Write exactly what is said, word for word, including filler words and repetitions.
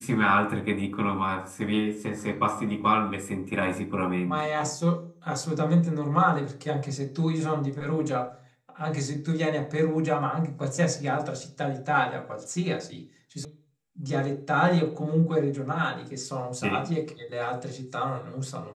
tantissime altre che dicono, ma se, vi- se- se passi di qua le sentirai Ma è sicuramente. asso- assolutamente normale perché anche se tu, io sono di Perugia, anche se tu vieni a Perugia, ma anche in qualsiasi altra città d'Italia, qualsiasi, ci sono dialettali o comunque regionali che sono Sì, usati e che le altre città non usano.